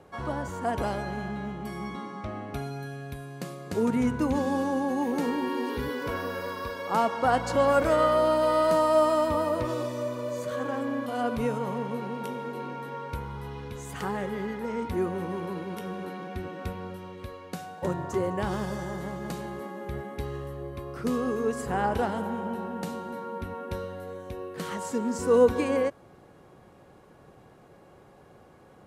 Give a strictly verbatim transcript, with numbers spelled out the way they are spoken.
사랑 우리도 아빠처럼 사랑하며 살래요. 언제나 그 사랑 가슴속에